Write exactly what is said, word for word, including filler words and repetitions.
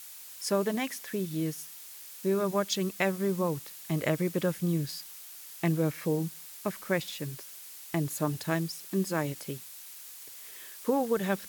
So the next three years, we were watching every vote and every bit of news, and were full of questions and sometimes anxiety. Who would have